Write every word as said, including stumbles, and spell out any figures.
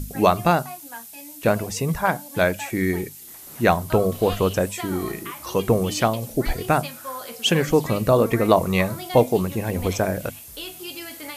玩伴这样一种心态来去养动物，或者说再去和动物相互陪伴，甚至说可能到了这个老年，包括我们经常也会在